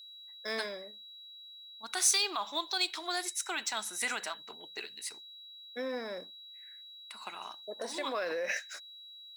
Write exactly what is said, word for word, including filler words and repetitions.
うん、私今本当に友達作るチャンスゼロじゃんと思ってるんですよ。うん。だから私もやで。